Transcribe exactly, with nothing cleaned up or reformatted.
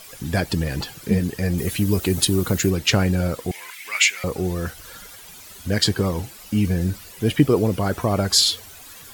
that demand. And, and if you look into a country like China or Russia or Mexico, even, there's people that want to buy products